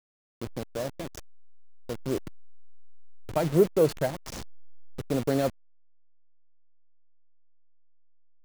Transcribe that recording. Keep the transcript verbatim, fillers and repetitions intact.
If I group those tracks, it's going to bring up